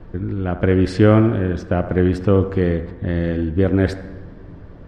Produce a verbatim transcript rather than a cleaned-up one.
La previsión está previsto que el viernes